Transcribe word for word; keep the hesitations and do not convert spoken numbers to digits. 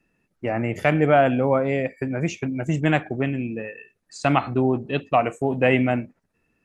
يعني خلي بقى اللي هو ايه، مفيش مفيش بينك وبين ال- السما حدود، اطلع لفوق دايما.